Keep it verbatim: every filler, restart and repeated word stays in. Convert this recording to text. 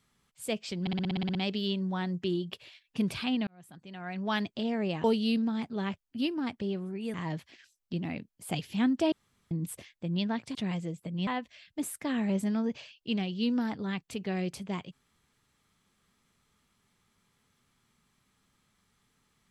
section, maybe in one big container or something, or in one area. Or you might like, you might be a real have, you know, say foundations, then you like moisturizers, then you have mascaras and all the, you know, you might like to go to that